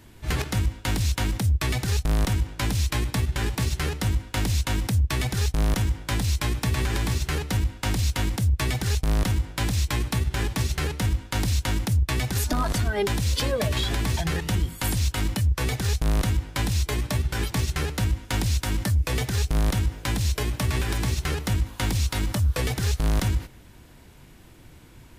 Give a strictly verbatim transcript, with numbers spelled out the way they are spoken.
Start time, duration, and repeat.